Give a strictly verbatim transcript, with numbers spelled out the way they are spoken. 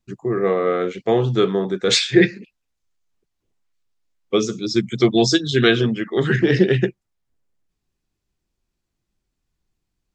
Du coup, genre, euh, j'ai pas envie de m'en détacher. Bon, c'est c'est plutôt bon signe, j'imagine, du coup.